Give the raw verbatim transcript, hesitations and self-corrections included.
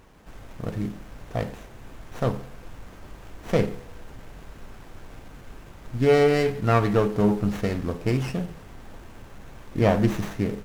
What he types. So, save. Yay! Now we go to open saved location. Yeah, this is here.